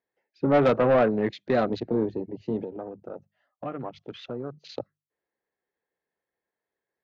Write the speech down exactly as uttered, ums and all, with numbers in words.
see on väga tavaline üks peamisi põhjuseid, miks inimesed lahutavad. Armastus sai otsa.